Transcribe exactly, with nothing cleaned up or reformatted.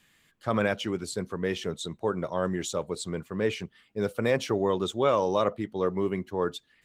coming at you with this information. It's important to arm yourself with some information. In the financial world as well, a lot of people are moving towards